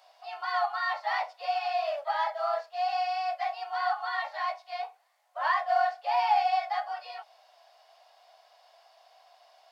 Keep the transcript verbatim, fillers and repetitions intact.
Снимал Машачки, подушки, донимал Машачки, подушки, да будем...